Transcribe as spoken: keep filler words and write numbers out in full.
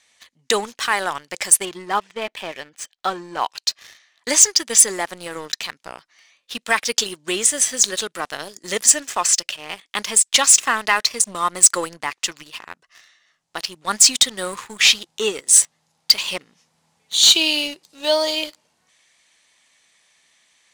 Don't pile on because they love their parents a lot. Listen to this eleven-year-old Kemper. He practically raises his little brother, lives in foster care, and has just found out his mom is going back to rehab. But he wants you to know who she is to him. She really...